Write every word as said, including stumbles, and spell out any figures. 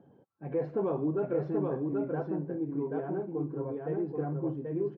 Aquesta beguda presenta activitat antimicrobiana contra bacteris gram positius